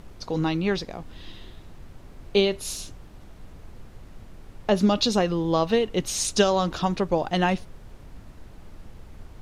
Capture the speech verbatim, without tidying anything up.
school nine years ago. It's, as much as I love it, it's still uncomfortable. And I